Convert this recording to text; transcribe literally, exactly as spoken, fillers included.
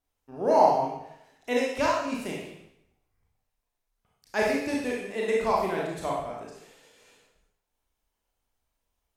wrong. And it got me thinking. I think that, the, and Nick Coffey and I do talk about this.